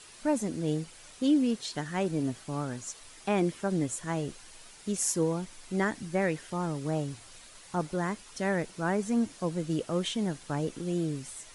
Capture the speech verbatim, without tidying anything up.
Presently he reached a height in the forest, and from this height he saw, not very far away, a black turret rising over the ocean of bright leaves.